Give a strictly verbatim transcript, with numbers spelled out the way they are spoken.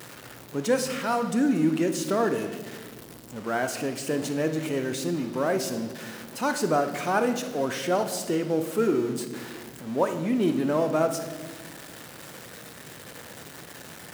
But just how do you get started? Nebraska Extension educator Cindy Bryson talks about cottage or shelf-stable foods and what you need to know about